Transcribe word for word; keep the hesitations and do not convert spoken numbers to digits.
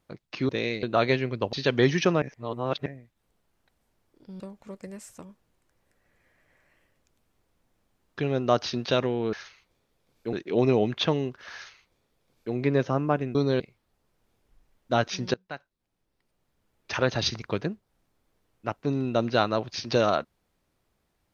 기운에 나게 해준 거 너무 진짜 매주 전화해서 나 네. 음, 너 그러긴 했어. 그러면 나 진짜로 용- 오늘 엄청 용기 내서 한 말인데 오늘 나 진짜 음, 딱 잘할 자신 있거든? 나쁜 남자 안 하고 진짜